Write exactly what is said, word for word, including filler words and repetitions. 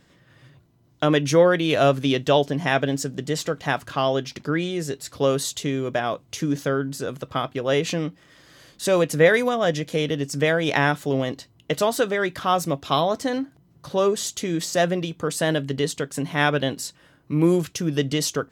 A majority of the adult inhabitants of the district have college degrees. It's close to about two-thirds of the population. So it's very well educated, it's very affluent. It's also very cosmopolitan. Close to seventy percent of the district's inhabitants move to the district